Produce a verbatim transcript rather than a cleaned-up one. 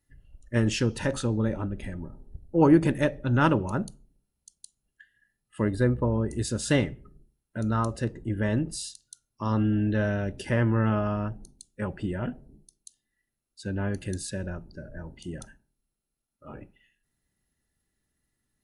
and show text overlay on the camera. Or you can add another one. For example, it's the same. And now take events on the camera L P R. So now you can set up the L P R. Right.